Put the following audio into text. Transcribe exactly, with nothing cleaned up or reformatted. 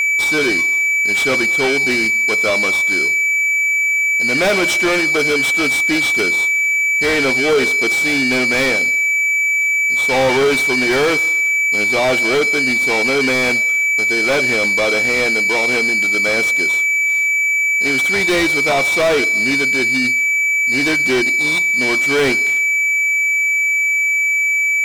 city, and shall be told thee what thou must do. And the men which journeyed with him stood speechless, hearing a voice, but seeing no man. And Saul arose from the earth. When his eyes were opened, he saw no man, but they led him by the hand and brought him into Damascus. And he was three days without sight, and neither did he neither did eat nor drink.